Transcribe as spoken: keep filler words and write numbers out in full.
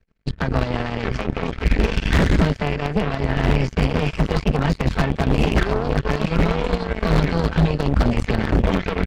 es para que vayan a este. Muchas gracias, vayan a este. Es que esto sí que me hace falta a mi hijo. Como tu amigo incondicional.